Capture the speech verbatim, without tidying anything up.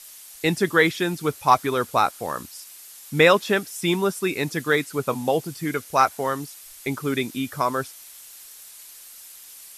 Integrations with popular platforms. MailChimp seamlessly integrates with a multitude of platforms, including e-commerce,